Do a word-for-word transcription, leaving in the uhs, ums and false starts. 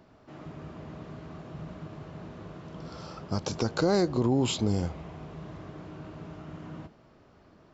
а ты такая грустная